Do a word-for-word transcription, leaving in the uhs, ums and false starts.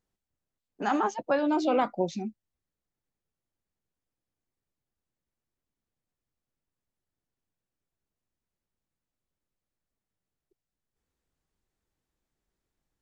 Nada más se puede una sola cosa.